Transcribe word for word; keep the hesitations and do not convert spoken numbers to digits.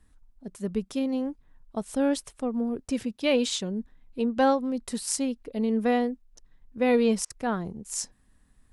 At the beginning, a thirst for mortification impelled me to seek and invent various kinds.